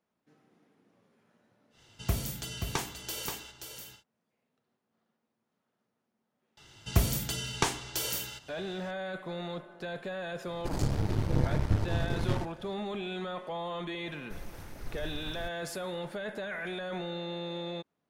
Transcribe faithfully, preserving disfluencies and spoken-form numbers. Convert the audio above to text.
ألهاكم التكاثر حتى زرتم المقابر كلا سوف تعلمون